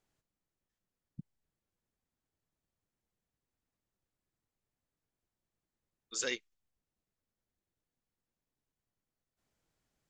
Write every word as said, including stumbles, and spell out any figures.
زي